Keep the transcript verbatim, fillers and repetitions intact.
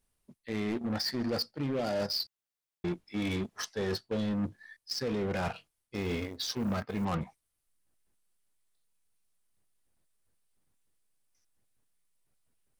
eh, unas islas privadas y, y ustedes pueden celebrar eh, su matrimonio.